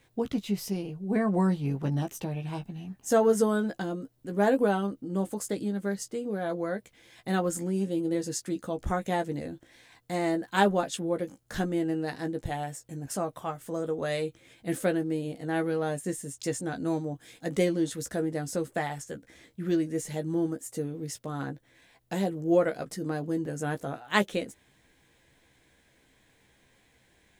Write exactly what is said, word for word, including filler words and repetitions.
What did you see? Where were you when that started happening? So I was on um, the right around Norfolk State University where I work, and I was leaving, and there's a street called Park Avenue. And I watched water come in in the underpass, and I saw a car float away in front of me, and I realized this is just not normal. A deluge was coming down so fast that you really just had moments to respond. I had water up to my windows, and I thought, I can't.